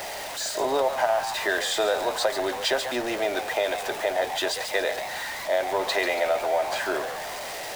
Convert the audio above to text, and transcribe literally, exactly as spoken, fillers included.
just a little past here, so that it looks like it would just be leaving the pin if the pin had just hit it and rotating another one through.